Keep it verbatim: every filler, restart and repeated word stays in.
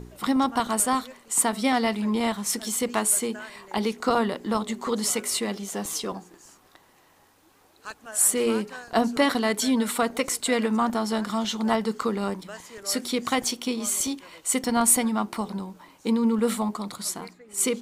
Vraiment par hasard, ça vient à la lumière, ce qui s'est passé à l'école lors du cours de sexualisation. C'est, un père l'a dit une fois textuellement dans un grand journal de Cologne. Ce qui est pratiqué ici, c'est un enseignement porno et nous nous levons contre ça. C'est